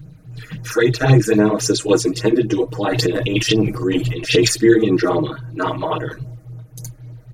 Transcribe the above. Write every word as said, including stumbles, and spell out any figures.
Freytag's analysis was intended to apply to ancient Greek and Shakespearean drama, not modern.